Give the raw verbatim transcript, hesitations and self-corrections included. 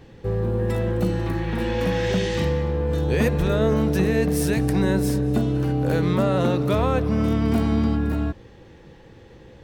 Even did sickness in my garden.